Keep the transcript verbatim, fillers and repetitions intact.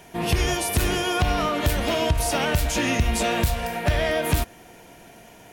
Here's to all your hopes and dreams and